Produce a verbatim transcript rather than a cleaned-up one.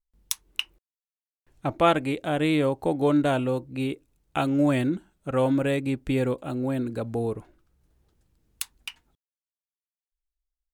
Apar gi ariyo kogo ndalo gi ang'wen romre gi piero ang'wen gaboro.